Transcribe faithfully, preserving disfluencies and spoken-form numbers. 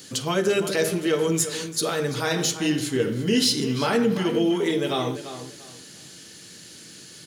Und heute treffen wir uns zu einem Heimspiel für mich in meinem Büro in Raum